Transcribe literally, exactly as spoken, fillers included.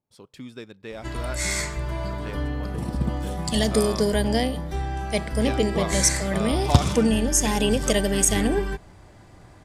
So Tuesday the day after that. The day after Monday. ఇలా దూర దూరంగా పెట్టుకొని పిన్ పెట్టేసుకోవడమే. ఇప్పుడు నేను శారీని తిరగవేశాను.